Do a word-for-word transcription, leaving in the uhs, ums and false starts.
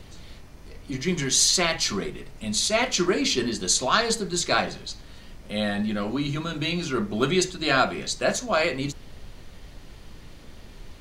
Your dreams are saturated, and saturation is the slyest of disguises. And you know, we human beings are oblivious to the obvious. That's why it needs